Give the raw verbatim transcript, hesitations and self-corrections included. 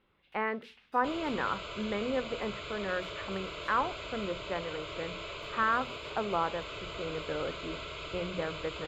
And funny enough, many of the entrepreneurs coming out from this generation have a lot of sustainability in their business